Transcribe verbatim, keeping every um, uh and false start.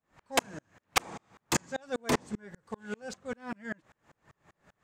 corner. There's other ways to make a corner. Let's go down here and